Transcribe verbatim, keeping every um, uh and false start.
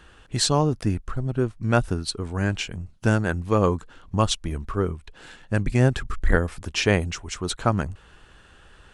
He saw that the primitive methods of ranching, then in vogue, must be improved, and began to prepare for the change which was coming.